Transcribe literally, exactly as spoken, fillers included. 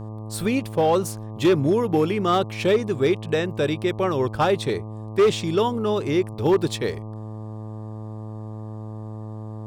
Sweet false, જે મૂળ બોલીમાં ક્ષૈદ વેઇટડેન તરીકે પણ ઓળખાય છે, તે શિલોંગનો એક ધોધ છે.